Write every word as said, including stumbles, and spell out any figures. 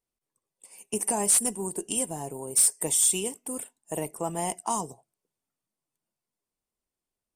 It kā es nebūtu ievērojis, ka šie tur reklamē alu.